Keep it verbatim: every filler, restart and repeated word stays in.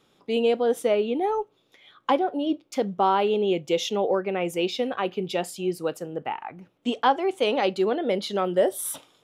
being able to say, you know, I don't need to buy any additional organization. I can just use what's in the bag. The other thing I do want to mention on this